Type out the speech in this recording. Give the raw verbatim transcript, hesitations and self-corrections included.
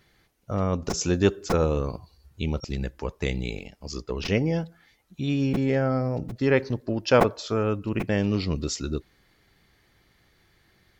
а, да следят а, имат ли неплатени задължения и а, директно получават, а, дори не е нужно да следят